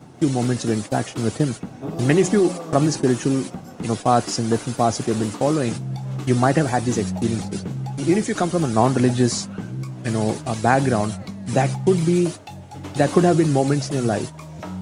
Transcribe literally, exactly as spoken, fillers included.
few moments of interaction with him. Many of you from the spiritual, you know, paths and different paths that you've been following, you might have had these experiences. Even if you come from a non-religious, you know, a background, that could be, that could have been moments in your life